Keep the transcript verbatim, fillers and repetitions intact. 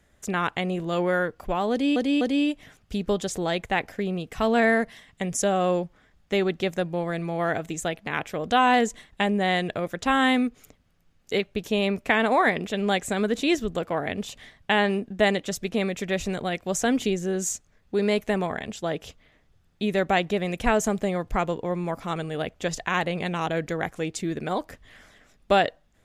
It's not any lower quality. People just like that creamy color. And so they would give them more and more of these like natural dyes. And then over time, it became kind of orange, and like some of the cheese would look orange. And then it just became a tradition that like, well, some cheeses, we make them orange, like either by giving the cow something or probably, or more commonly, like just adding annatto directly to the milk. But